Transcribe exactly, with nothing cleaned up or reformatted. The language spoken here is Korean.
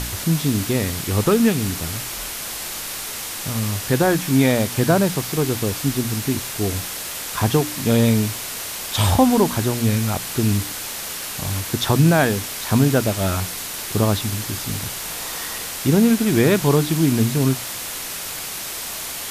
숨진 게 여덟 명입니다. 어, 배달 중에 계단에서 쓰러져서 숨진 분도 있고, 가족여행, 처음으로 가족여행을 앞둔 어, 그 전날 잠을 자다가 돌아가신 분도 있습니다. 이런 일들이 왜 벌어지고 있는지 오늘